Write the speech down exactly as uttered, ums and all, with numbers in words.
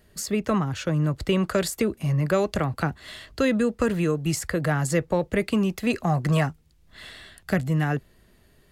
svetomašo in ob tem krstil enega otroka. To je bil prvi obisk Gaze po prekinitvi ognja. Kardinal